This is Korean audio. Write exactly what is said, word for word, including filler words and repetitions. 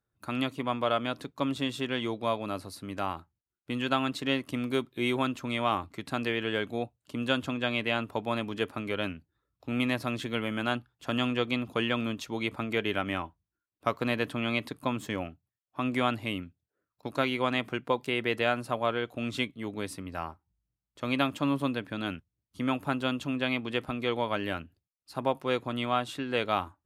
강력히 반발하며 특검 실시를 요구하고 나섰습니다. 민주당은 칠일 김급 의원총회와 규탄대회를 열고 김 전 청장에 대한 법원의 무죄 판결은 국민의 상식을 외면한 전형적인 권력 눈치보기 판결이라며 박근혜 대통령의 특검 수용, 황교안 해임, 국가기관의 불법 개입에 대한 사과를 공식 요구했습니다. 정의당 천호선 대표는 김용판 전 청장의 무죄 판결과 관련 사법부의 권위와 신뢰가